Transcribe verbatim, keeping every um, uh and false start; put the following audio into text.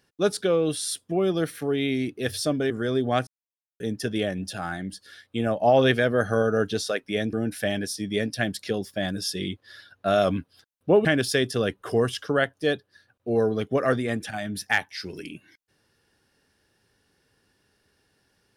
let's go spoiler free. If somebody really wants into the end times, you know, all they've ever heard are just like the end ruined fantasy, the end times killed fantasy. Um, what would you kind of say to like course correct it, or like what are the end times actually?